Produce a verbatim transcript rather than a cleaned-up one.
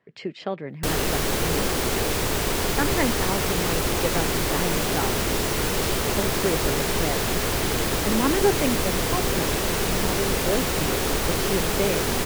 two children who had special needs. Sometimes Allison wanted to give up and die herself. All three of her were kids. And one of the things that helped her was her mother's voice was that she was big.